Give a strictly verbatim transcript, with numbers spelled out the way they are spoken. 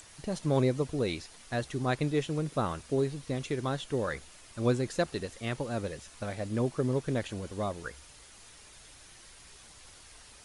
The testimony of the police as to my condition when found fully substantiated my story and was accepted as ample evidence that I had no criminal connection with the robbery.